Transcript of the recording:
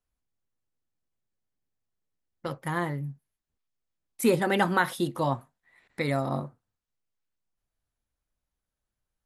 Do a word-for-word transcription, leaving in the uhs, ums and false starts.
Total. Sí, es lo menos mágico, pero